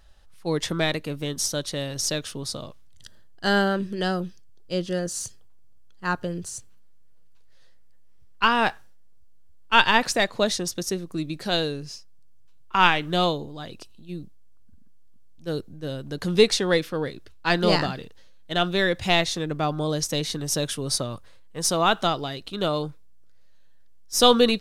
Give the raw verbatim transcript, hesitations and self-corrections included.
for traumatic events such as sexual assault? Um, no, it just happens. I I asked that question specifically because I know, like, you, the the the conviction rate for rape. I know yeah. about it, and I'm very passionate about molestation and sexual assault. And so I thought, like, you know, so many